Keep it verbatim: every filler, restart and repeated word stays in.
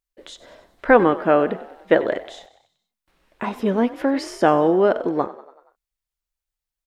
Promo code VILLAGE. I feel like for so long